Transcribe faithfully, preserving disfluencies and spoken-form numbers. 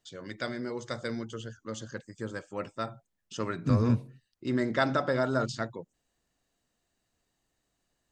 Sí, a mí también me gusta hacer muchos ej- los ejercicios de fuerza, sobre Ujú. todo, y me encanta pegarle al saco.